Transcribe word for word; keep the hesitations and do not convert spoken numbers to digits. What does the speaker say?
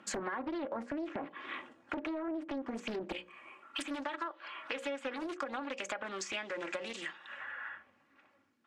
su madre o su hija, porque aún está inconsciente. Y sin embargo, ese es el único nombre que está pronunciando en el delirio.